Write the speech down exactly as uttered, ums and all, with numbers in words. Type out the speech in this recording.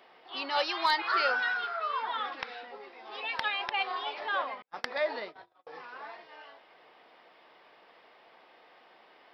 You know you want to. Happy birthday.